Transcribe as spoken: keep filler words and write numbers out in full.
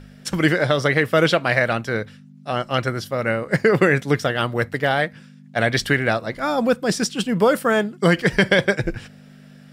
somebody, I was like, hey, Photoshop my head onto uh, onto this photo where it looks like I'm with the guy. And I just tweeted out like, oh, I'm with my sister's new boyfriend. Like,